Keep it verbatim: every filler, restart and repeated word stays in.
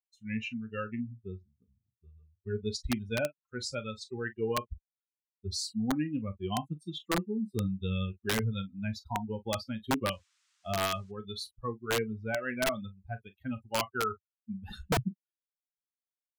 consternation regarding the, the, where this team is at. Chris had a story go up this morning about the offensive struggles, and uh, Graham had a nice column go up last night too about uh, where this program is at right now, and the fact that Kenneth Walker